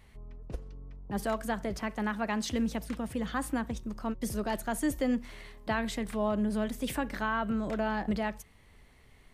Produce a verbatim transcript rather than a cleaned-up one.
Hast du auch gesagt, der Tag danach war ganz schlimm. Ich habe super viele Hassnachrichten bekommen. Bist du sogar als Rassistin dargestellt worden. Du solltest dich vergraben oder mit der Aktion.